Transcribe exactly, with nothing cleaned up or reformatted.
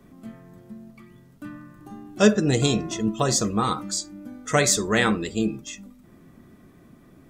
Open the hinge and place some marks. Trace around the hinge.